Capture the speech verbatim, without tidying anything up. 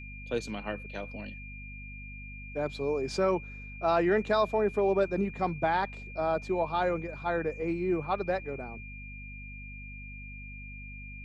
place in my heart for California. Absolutely. So uh, you're in California for a little bit, then you come back uh, to Ohio and get hired at A U. How did that go down?